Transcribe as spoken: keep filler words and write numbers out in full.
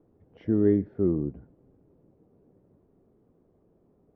chewy food.